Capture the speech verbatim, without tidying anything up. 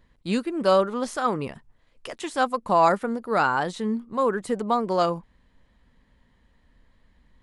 You can go to Lawsonia. Get yourself a car from the garage and motor to the bungalow.